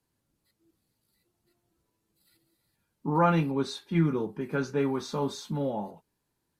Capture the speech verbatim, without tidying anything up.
Running was futile because they were so small.